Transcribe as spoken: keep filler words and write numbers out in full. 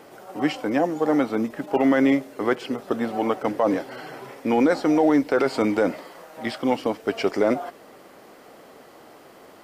Вижте, няма време за никакви промени, вече сме в предизборна кампания. Но днес е много интересен ден. Искрено съм впечатлен.